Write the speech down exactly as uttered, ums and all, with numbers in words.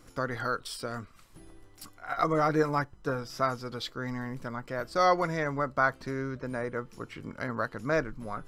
thirty hertz. So I, I didn't like the size of the screen or anything like that. So I went ahead and went back to the native, which is a recommended one.